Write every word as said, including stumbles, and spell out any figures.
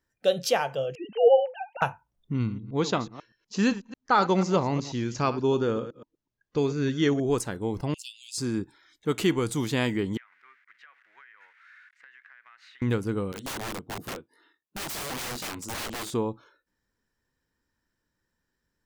跟价格去做谈。嗯，我想其实大公司好像其实差不多的都是业务或采购，通常是就 keep 得住现在原样，就比较不会有再去开发新的这个业务的部分。那时候我想知道就是说，